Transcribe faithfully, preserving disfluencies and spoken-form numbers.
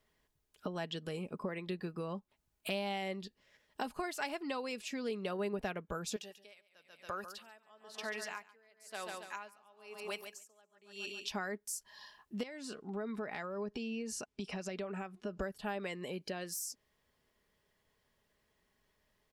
allegedly, according to Google. And of course, I have no way of truly knowing without a birth certificate if the, the birth time on this chart is accurate. So, so as always with celebrity charts, there's room for error with these because I don't have the birth time, and it does